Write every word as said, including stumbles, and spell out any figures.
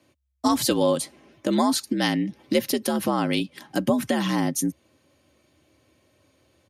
Afterward, the masked men lifted Daivari above their heads and